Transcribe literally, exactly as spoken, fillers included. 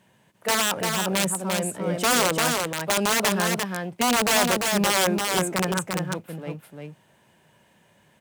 go out and have a nice time and enjoy your life. But on the other hand, being aware that tomorrow is going to happen, hopefully.